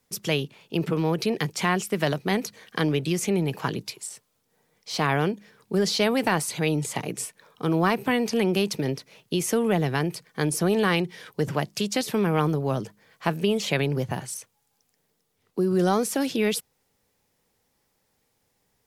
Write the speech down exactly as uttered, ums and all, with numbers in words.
play in promoting a child's development and reducing inequalities. Sharon will share with us her insights on why parental engagement is so relevant and so in line with what teachers from around the world have been sharing with us. We will also hear